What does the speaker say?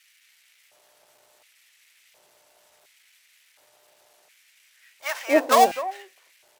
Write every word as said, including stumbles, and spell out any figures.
If you don't